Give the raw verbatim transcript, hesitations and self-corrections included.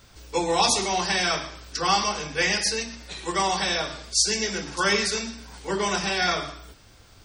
But we're also going to have drama and dancing. We're going to have singing and praising. We're going to have